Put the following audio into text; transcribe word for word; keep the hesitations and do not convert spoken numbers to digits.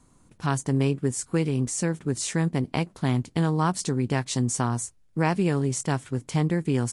Pasta made with squid ink served with shrimp and eggplant in a lobster reduction sauce. Ravioli stuffed with tender veal